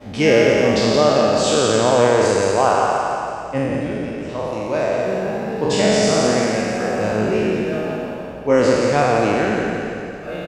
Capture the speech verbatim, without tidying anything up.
give and to love and to serve in all areas of their life, and doing it in a healthy way, well, chances are they're going to lead. Whereas if you have a leader